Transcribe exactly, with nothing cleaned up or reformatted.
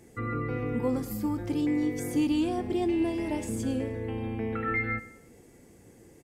Голос утренний в серебряной росе